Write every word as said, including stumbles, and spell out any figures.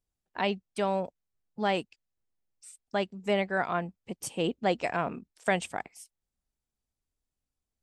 I don't like like vinegar on potato, like um French fries.